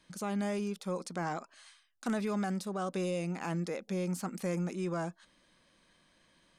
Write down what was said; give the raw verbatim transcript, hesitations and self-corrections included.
Because I know you've talked about kind of your mental well-being and it being something that you were